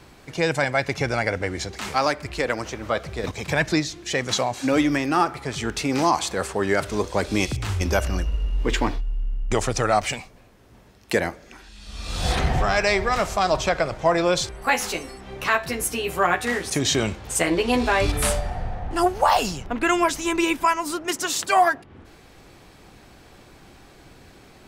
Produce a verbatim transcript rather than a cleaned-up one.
The kid, if I invite the kid, then I got to babysit the kid. I like the kid. I want you to invite the kid. Okay, can I please shave this off? No, you may not, because your team lost. Therefore, you have to look like me indefinitely. Which one? Go for third option. Get out. Friday, run a final check on the party list. Question. Captain Steve Rogers. Too soon. Sending invites. No way! I'm gonna watch the N B A Finals with Mister Stark!